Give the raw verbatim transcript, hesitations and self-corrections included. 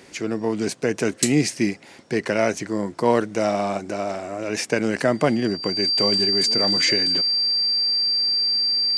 Ci hanno avuto esperti alpinisti per calarsi con corda da, dall'esterno del campanile per poter togliere questo ramoscello.